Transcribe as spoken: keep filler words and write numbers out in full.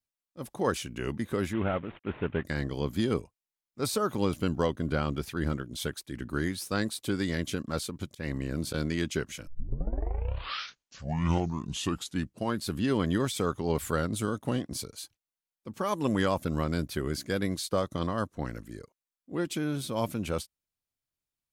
Of course you do, because you have a specific angle of view. The circle has been broken down to three hundred sixty degrees thanks to the ancient Mesopotamians and the Egyptians. three hundred sixty points of view in your circle of friends or acquaintances. The problem we often run into is getting stuck on our point of view, which is often just